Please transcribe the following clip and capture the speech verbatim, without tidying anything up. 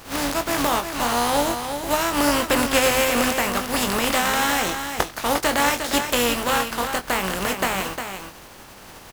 มึงก็ไปบอกเขาว่ามึงเป็นเกย์มึงแต่งกับผู้หญิงไม่ได้เขาจะได้คิดเองว่าเขาจะแต่งหรือไม่แต่ง